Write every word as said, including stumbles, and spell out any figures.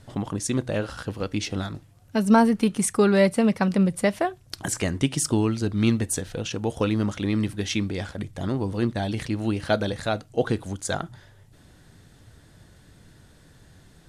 אנחנו מכניסים את הערך החברתי שלנו. אז מה זה טיקי סקול בעצם? הקמתם בית ספר? אז כן, טיקי סקול זה מין בית ספר שבו חולים ומחלימים נפגשים ביחד איתנו, ועוברים תהליך ליווי אחד על אחד או כקבוצה.